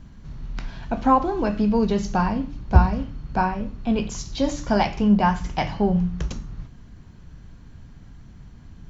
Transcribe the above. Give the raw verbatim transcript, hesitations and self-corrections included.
a problem where people just buy buy buy and it's just collecting dust at home